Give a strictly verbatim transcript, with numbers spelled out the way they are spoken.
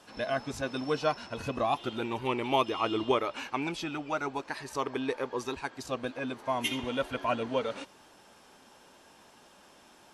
لاعكس هذا الوجع، الخبره عقد لانه هون ماضي على الورق، عم نمشي لورا وكحي صار باللقب، قصد الحكي صار بالقلب، فعم دور ولفلف على الورق.